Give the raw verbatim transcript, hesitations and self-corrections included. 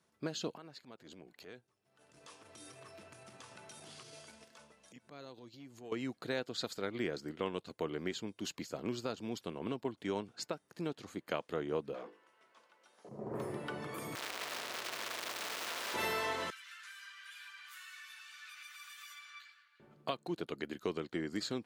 μέσω ανασχηματισμού και η παραγωγή βοήου κρέατος Αυστραλίας δηλώνουν ότι θα πολεμήσουν τους πιθανούς δασμούς των ΗΠΑ στα κτηνοτροφικά προϊόντα. Ακούτε το κεντρικό δελτίο ειδήσεων